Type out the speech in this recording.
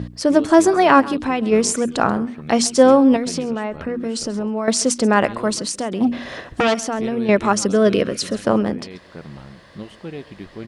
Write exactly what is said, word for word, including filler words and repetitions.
So the pleasantly occupied years slipped on, I still nursing my purpose of a more systematic course of study, though I saw no near possibility of its fulfillment.